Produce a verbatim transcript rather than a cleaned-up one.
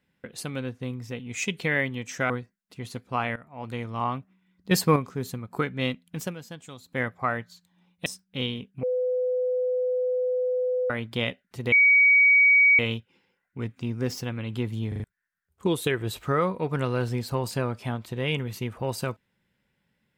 some of the things that you should carry in your truck with your supplier all day long. This will include some equipment and some essential spare parts. It's a more I get today with the list that I'm going to give you. Pool Service Pro. Open a Leslie's wholesale account today and receive wholesale